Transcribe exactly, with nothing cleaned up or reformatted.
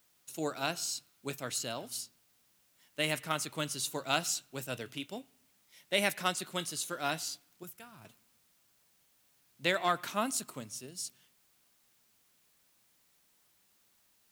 for us with ourselves. They have consequences for us with other people. They have consequences for us with God. There are consequences